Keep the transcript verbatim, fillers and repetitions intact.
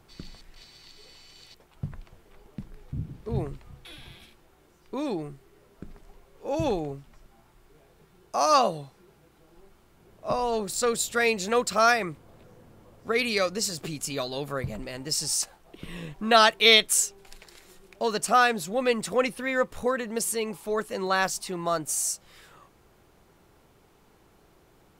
Ooh. Ooh. Ooh. Oh. Oh, so strange. No time. Radio. This is P T all over again, man. This is not it. Oh, the Times. Woman, twenty-three, reported missing fourth and last two months.